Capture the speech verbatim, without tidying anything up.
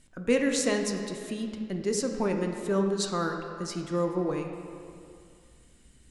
A bitter sense of defeat and disappointment filled his heart as he drove away.